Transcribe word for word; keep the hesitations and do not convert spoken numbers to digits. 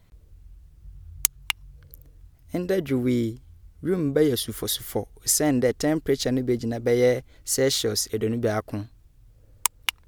Enda juwi room bɛyɛ sufo sufo send the temperature no be gina bɛyɛ Celsius edonu biako.